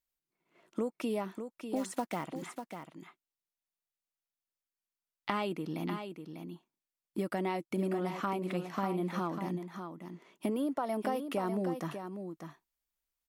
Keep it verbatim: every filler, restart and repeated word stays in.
Lukija, lukija Usva Kärnä. Usva Kärnä. Äidilleni, äidilleni, joka näytti joka minulle Heinrich Heinen haudan, haudan ja niin paljon kaikkea, niin paljon muuta, kaikkea muuta,